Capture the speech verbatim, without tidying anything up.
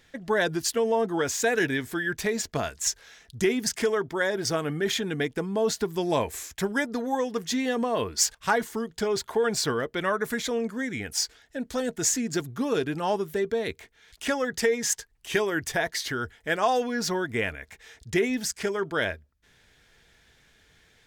bread that's no longer a sedative for your taste buds. Dave's Killer Bread is on a mission to make the most of the loaf, to rid the world of G M Os, high-fructose corn syrup, and artificial ingredients, and plant the seeds of good in all that they bake. Killer taste, killer texture, and always organic. Dave's Killer Bread.